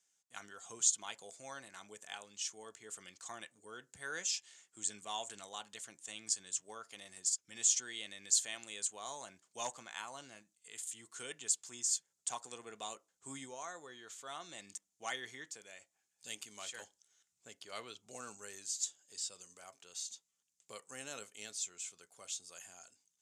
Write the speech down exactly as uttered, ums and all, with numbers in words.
I'm your host, Michael Horn, and I'm with Alan Schwarb here from Incarnate Word Parish, who's involved in a lot of different things in his work and in his ministry and in his family as well. And welcome, Alan. And if you could, just please talk a little bit about who you are, where you're from, and why you're here today. Thank you, Michael. Sure. Thank you. I was born and raised a Southern Baptist, but ran out of answers for the questions I had.